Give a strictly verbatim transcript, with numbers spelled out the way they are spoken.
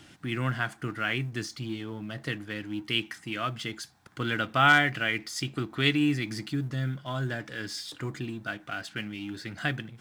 we don't have to write this D A O method where we take the objects, pull it apart, write S Q L queries, execute them. All that is totally bypassed when we're using Hibernate.